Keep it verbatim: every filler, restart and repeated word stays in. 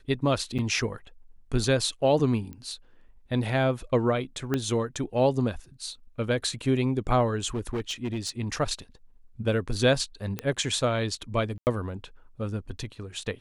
It must, in short, possess all the means, and have a right to resort to all the methods of executing the powers with which it is entrusted, that are possessed and exercised by the government of the particular state.